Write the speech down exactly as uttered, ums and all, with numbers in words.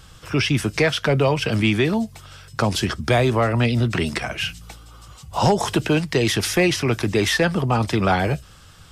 Exclusieve kerstcadeaus en wie wil, kan zich bijwarmen in het Brinkhuis. Hoogtepunt deze feestelijke decembermaand in Laren